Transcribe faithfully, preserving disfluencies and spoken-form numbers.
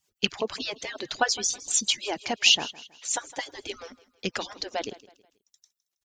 est propriétaire de trois usines situées à Cap-Chat, Sainte-Anne-des-Monts et Grande-Vallée.